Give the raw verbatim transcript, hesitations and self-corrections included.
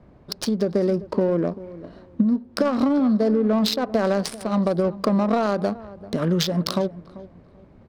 partida dell'Eicolo. Nunca rende lui lancia per la samba do camarada, per lui j'entrau.